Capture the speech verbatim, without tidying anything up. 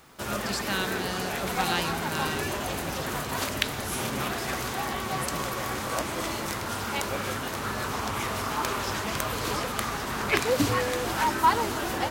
Gdzieś tam pozwalają na...